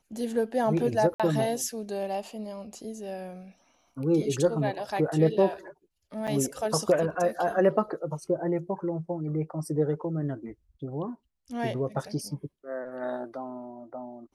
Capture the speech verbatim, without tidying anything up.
Développer un Oui, peu de la exactement. paresse ou de la fainéantise, euh, Oui, qui, je trouve, à exactement. l'heure Parce qu'à actuelle, l'époque, euh, ouais, ils oui, scrollent parce sur qu'à à, TikTok. à- à l'époque, parce qu'à l'époque, l'enfant, il est considéré comme un adulte, tu vois? Il Ouais, doit exactement. participer euh, dans, dans